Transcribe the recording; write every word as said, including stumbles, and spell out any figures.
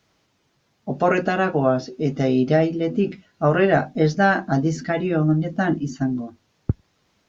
Oporretara goaz eta irailetik aurrera ez da aldizkari honetan izango.